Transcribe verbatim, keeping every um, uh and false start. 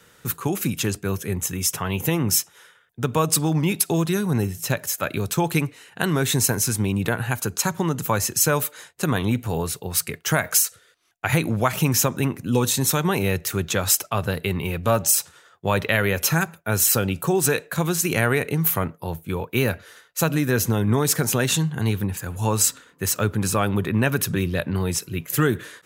with cool features built into these tiny things. The buds will mute audio when they detect that you're talking, and motion sensors mean you don't have to tap on the device itself to manually pause or skip tracks. I hate whacking something lodged inside my ear to adjust other in-ear buds. Wide area tap, as Sony calls it, covers the area in front of your ear. Sadly, there's no noise cancellation, and even if there was, this open design would inevitably let noise leak through.